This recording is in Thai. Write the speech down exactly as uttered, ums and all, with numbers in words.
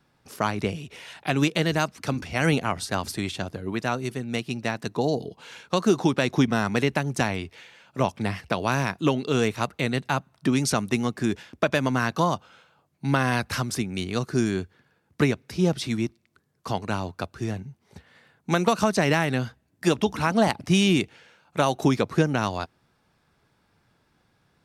Friday and we ended up comparing ourselves to each other without even making that the goal ก็คือคุยไปคุยมาไม่ได้ตั้งใจหรอกนะแต่ว่าลงเอยครับ ended up doing something ก็คือไปไปมาๆก็มาทำสิ่งนี้ก็คือเปรียบเทียบชีวิตของเรากับเพื่อนมันก็เข้าใจได้เนอะเกือบทุกครั้งแหละที่เราคุยกับเพื่อนเราอะ